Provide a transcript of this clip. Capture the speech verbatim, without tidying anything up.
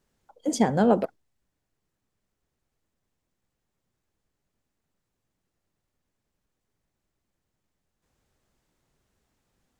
年前的了吧？